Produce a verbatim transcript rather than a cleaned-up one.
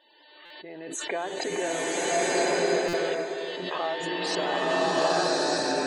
And it's got to go. Positive side.